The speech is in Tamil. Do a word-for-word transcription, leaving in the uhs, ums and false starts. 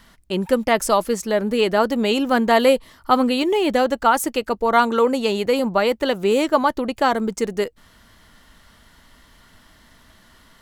இன்கம் டாக்ஸ் ஆபீஸ்ல இருந்து ஏதாவது மெயில் வந்தாலே அவங்க இன்னும் ஏதாவது காசு கேக்க போறாங்களோன்னு என் இதயம் பயத்துல வேகமா துடிக்க ஆரம்பிச்சிருது.